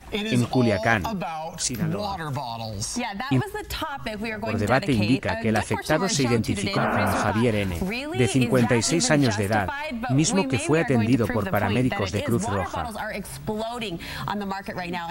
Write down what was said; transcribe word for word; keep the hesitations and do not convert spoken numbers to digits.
en Culiacán, Sinaloa. Por debate indica que el afectado se identificó como Javier N., de cincuenta y seis años de edad, mismo que fue atendido por paramédicos de Cruz Roja.